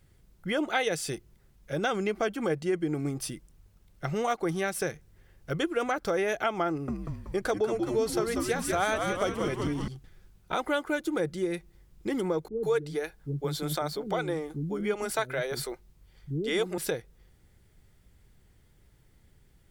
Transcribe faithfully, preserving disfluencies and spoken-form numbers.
Wiem ayɛ hye, ɛnam nnipa dwumadie binom nti. Ɛho akɔhia sɛ, Abibirem atɔeɛ ama nkabom sɔre tia saa nnipa dwumadie yi. Ankorankora dwumadie ne nnwumakuo deɛ wɔ nsonsanso bɔne wɔ wiem nsakraeɛ so. Deɛ ehu sɛ